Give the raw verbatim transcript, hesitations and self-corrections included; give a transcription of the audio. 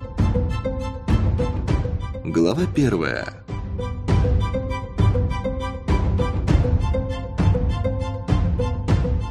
Глава первая.